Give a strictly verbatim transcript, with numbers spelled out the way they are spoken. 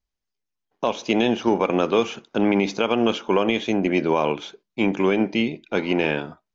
Els tinents governadors administraven les colònies individuals, incloent-hi a Guinea.